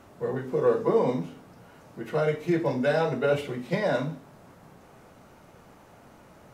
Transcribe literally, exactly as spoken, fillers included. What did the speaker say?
where we put our booms, we try to keep them down the best we can,